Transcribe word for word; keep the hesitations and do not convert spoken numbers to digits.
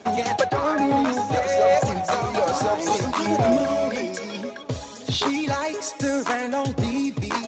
Yeah, but don't lose yourself into the movie. She likes to rant on T V.